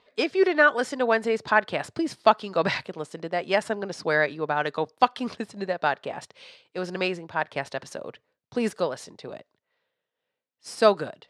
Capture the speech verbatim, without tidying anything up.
If you did not listen to Wednesday's podcast, please fucking go back and listen to that. Yes, I'm going to swear at you about it. Go fucking listen to that podcast. It was an amazing podcast episode. Please go listen to it. So good.